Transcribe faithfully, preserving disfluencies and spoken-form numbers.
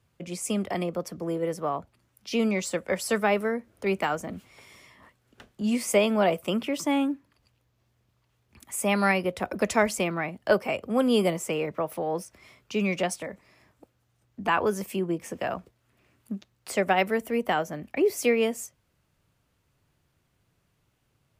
You seemed unable to believe it as well. Junior sur- or Survivor three thousand. You saying what I think you're saying? Samurai Guitar, Guitar Samurai. Okay, when are you going to say April Fools? Junior Jester. That was a few weeks ago. Survivor three thousand. Are you serious?